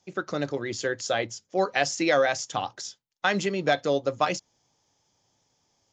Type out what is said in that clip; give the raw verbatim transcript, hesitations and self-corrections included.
for Clinical Research Sites for S C R S Talks. I'm Jimmy Bechtel, the Vice